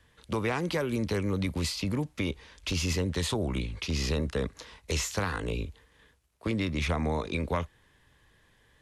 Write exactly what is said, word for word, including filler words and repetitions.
dove anche all'interno di questi gruppi ci si sente soli, ci si sente estranei. Quindi diciamo in qualche